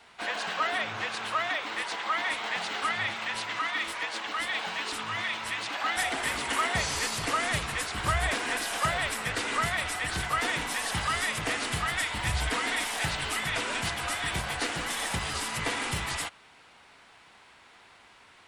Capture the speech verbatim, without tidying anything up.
It's great, it's great, it's great, it's great, it's great, it's great, it's great, it's great, it's great, it's great, it's great, it's great, it's great, it's great, it's great, it's great, it's great, it's great, it's great, it's great.